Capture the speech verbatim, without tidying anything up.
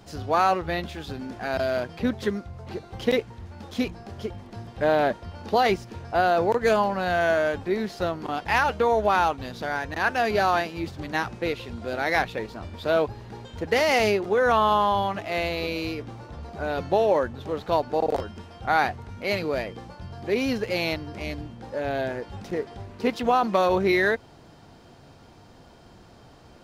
This is Wild Adventures in uh, Kuchum, K, K, K, uh, place. Uh, we're gonna do some uh, outdoor wildness. All right. Now I know y'all ain't used to me not fishing, but I gotta show you something. So today we're on a uh, board. This is what it's called, board. All right. Anyway, these and and uh, Titchwombo here.